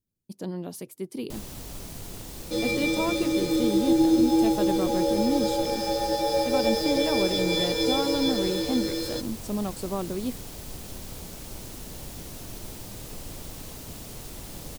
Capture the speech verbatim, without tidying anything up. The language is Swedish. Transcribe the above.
nittonhundrasextiotre. Efter ett tag ute i friheten träffade Robert en ny tjej. Det var den fyra år yngre Darla Marie Hendrickson som han också valde att gifta.